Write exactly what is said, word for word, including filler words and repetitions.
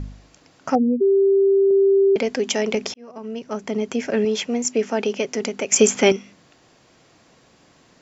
Commuters either to join the queue or make alternative arrangements before they get to the taxi stand.